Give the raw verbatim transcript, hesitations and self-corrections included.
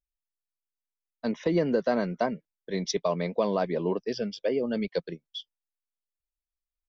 En feien de tant en tant, principalment quan l'àvia Lourdes ens veia una mica prims.